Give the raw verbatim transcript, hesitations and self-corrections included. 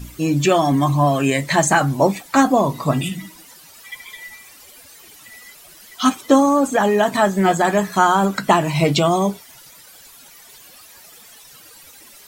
این جامه های تصوف قبا کنیم. هفتاد زلت از نظر خلق در حجاب،